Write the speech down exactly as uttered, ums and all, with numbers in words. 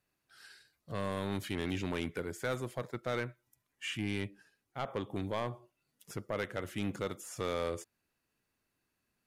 În fine, nici nu mă interesează foarte tare și Apple cumva se pare că ar fi în cărți să